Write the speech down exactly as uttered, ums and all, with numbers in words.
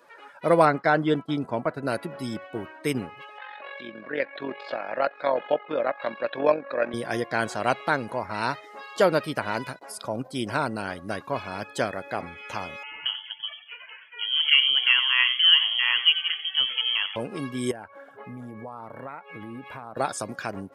ระหว่างการเยือนจีนของประธานาธิบดีปูตินจีนเรียกทูตสหรัฐเข้าพบเพื่อรับคำประท้วงกรณีอัยการสหรัฐตั้งข้อหาเจ้าหน้าที่ทหารของจีนห้านายในข้อหาจารกรรมทางของอินเดียมีวาระหรือภาระสำคัญ